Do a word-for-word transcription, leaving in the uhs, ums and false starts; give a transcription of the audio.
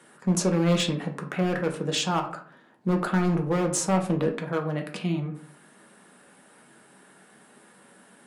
Consideration had prepared her for the shock. No kind word softened it to her when it came.